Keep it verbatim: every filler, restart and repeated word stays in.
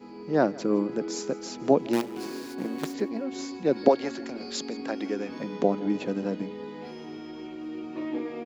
yeah, so that's that's board games, and just, you know, just, yeah, board games to kind of spend time together and, and bond with each other, I think.